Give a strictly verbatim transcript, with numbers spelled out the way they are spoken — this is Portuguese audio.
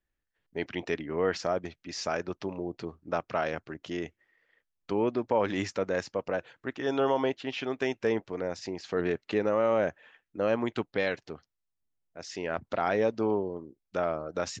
Vem pro interior, sabe? E sai do tumulto da praia, porque todo paulista desce pra praia. Porque normalmente a gente não tem tempo, né? Assim, se for ver, porque não é, não é muito perto. Assim, a praia do, da, da